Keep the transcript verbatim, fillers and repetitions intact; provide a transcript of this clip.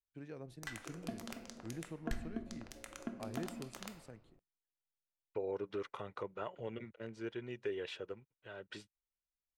sürece adam seni geçirmiyor. Öyle sorular soruyor ki ahiret sorusu gibi sanki. Doğrudur kanka, ben onun benzerini de yaşadım. Yani biz